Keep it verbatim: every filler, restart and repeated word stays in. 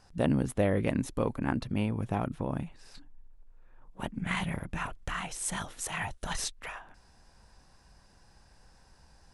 Then was there again spoken unto me without voice, What matter about thyself, Zarathustra?